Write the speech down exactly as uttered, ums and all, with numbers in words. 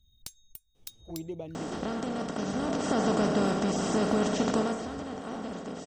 Ide bandit.